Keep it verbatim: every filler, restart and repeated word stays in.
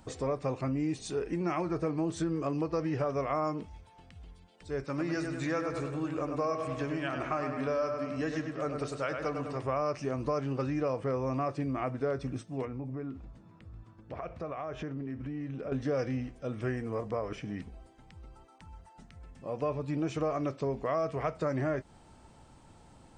صلاة الخميس. إن عودة الموسم المطري هذا العام سيتميز بزيادة حدود الأمطار في جميع أنحاء البلاد. يجب أن تستعد المرتفعات لأمطار غزيرة وفيضانات مع بداية الأسبوع المقبل وحتى العاشر من إبريل الجاري ألفين وأربعة وعشرين. وأضافت النشرة أن التوقعات وحتى نهاية